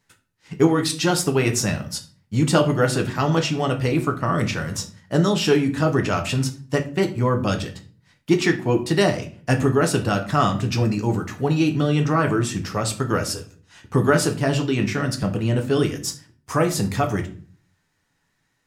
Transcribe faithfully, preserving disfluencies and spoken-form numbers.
It works just the way it sounds. You tell Progressive how much you want to pay for car insurance, and they'll show you coverage options that fit your budget. Get your quote today at Progressive dot com to join the over twenty-eight million drivers who trust Progressive. Progressive Casualty Insurance Company and Affiliates. Price and coverage.